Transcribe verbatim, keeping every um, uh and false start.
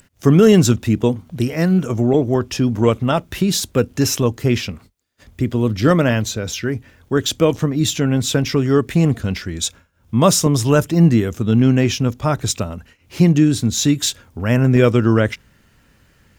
For millions of people, the end of World War Two brought not peace but dislocation. People of German ancestry were expelled from Eastern and Central European countries. Muslims left India for the new nation of Pakistan. Hindus and Sikhs ran in the other direction.